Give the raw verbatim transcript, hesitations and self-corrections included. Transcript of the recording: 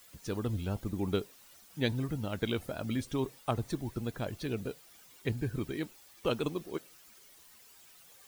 കച്ചവടമില്ലാത്തതുകൊണ്ട് ഞങ്ങളുടെ നാട്ടിലെ family store അടച്ചുപൂട്ടുന്ന കാഴ്ച കണ്ട് എന്റെ ഹൃദയം തകർന്നു പോയി.